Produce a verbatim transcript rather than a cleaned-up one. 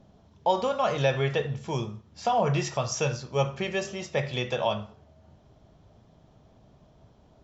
Although not elaborated in full, some of these concerns were previously speculated on.